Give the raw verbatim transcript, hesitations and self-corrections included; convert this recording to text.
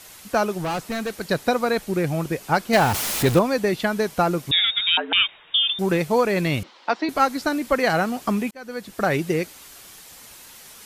ਤਾਲੁਕ ਵਾਸੀਆਂ ਦੇ ਪਝੱਤਰ ਵਰੇ ਪੂਰੇ ਹੋਣ ਤੇ ਆਖਿਆ ਕਿ ਦੋਵੇਂ ਦੇਸ਼ਾਂ ਦੇ ਤਾਲੁਕ ਪੂਰੇ ਹੋ ਰਹੇ ਨੇ। ਅਸੀਂ ਪਾਕਿਸਤਾਨੀ ਪੜਿਆਰਾਂ ਨੂੰ ਅਮਰੀਕਾ ਦੇ ਵਿੱਚ ਪੜ੍ਹਾਈ ਦੇ